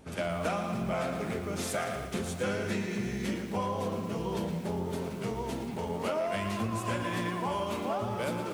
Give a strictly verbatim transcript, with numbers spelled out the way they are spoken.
Down by the riverside to study for no more, no more. Well, it ain't steady, one, one, better